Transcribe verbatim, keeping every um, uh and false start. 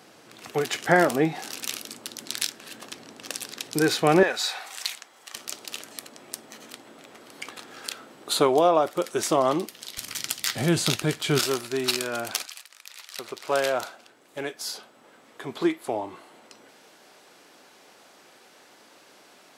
which apparently this one is. So while I put this on, here's some pictures of the uh, of the player in its complete form.